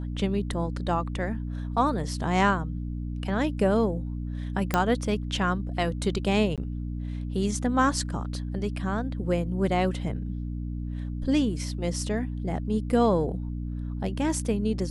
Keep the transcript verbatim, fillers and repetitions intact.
Jimmy told the doctor. Honest, I am. Can I go? I gotta take Champ out to the game. He's the mascot, and they can't win without him. Please, mister, let me go. I guess they need his